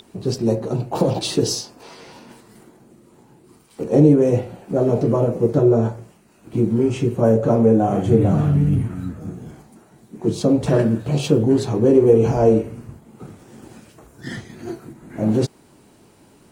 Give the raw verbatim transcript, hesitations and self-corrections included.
just like unconscious. But anyway, may Allah Tabarak wa Ta'ala give me shifa kamila ajila. Because sometimes the pressure goes very, very high. And just